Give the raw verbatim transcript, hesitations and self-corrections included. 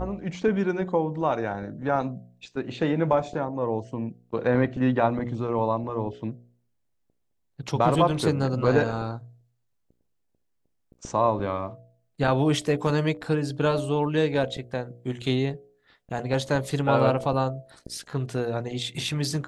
Üçte birini kovdular yani. Yani işte işe yeni başlayanlar olsun, bu emekliliği gelmek üzere olanlar olsun. Çok üzüldüm Berbat senin görünüyor. adına Böyle ya. sağ ol ya. Ya bu işte ekonomik kriz biraz zorluyor gerçekten ülkeyi. Yani gerçekten firmalar Evet. falan sıkıntı. Hani iş, işimizin